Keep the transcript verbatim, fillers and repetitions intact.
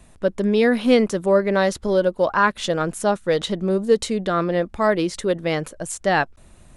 but the mere hint of organized political action on suffrage had moved the two dominant parties to advance a step.